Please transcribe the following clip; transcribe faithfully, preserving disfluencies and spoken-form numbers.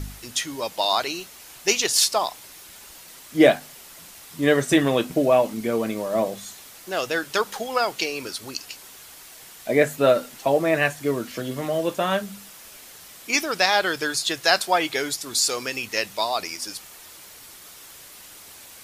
into a body, they just stop. Yeah. You never see them really pull out and go anywhere else. No, their their pull-out game is weak. I guess the tall man has to go retrieve them all the time? Either that, or there's just... That's why he goes through so many dead bodies, is